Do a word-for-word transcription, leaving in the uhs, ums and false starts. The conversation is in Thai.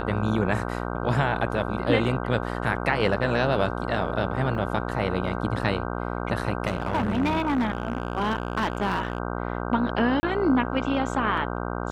ยังมีอยู่นะว่าอาจจะเออเลี้ยงแบบหาไก่แล้วกันแล้วก็แบบว่าเออเออให้มันแบบฟักไข่อะไรเงี้ยกินไข่แต่ไข่ไก่เอาแต่อะไรไม่แน่เงี้ยนะแบบว่าอาจจะบังเอิญนักวิทยาศาสตร์